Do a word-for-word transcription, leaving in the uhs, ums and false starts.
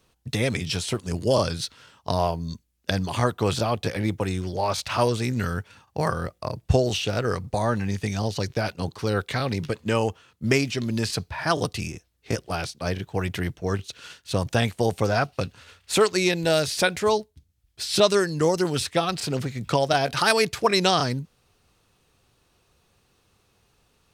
damaged. It certainly was. Um, and my heart goes out to anybody who lost housing or or a pole shed or a barn, anything else like that in Eau Claire County. But no major municipality hit last night, according to reports. So I'm thankful for that. But certainly in uh, central, southern, northern Wisconsin, if we could call that, Highway twenty-nine.